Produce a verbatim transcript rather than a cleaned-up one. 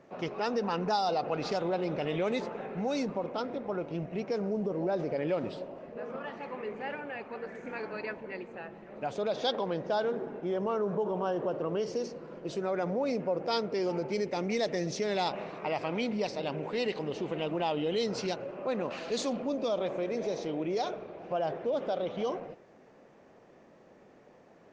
que están demandadas la Policía Rural en Canelones, muy importante por lo que implica el mundo rural de Canelones. ¿Las obras ya comenzaron? ¿Cuándo se estima que podrían finalizar? Las obras ya comenzaron y demoran un poco más de cuatro meses. Es una obra muy importante donde tiene también atención a, la, a las familias, a las mujeres cuando sufren alguna violencia. Bueno, es un punto de referencia de seguridad para toda esta región.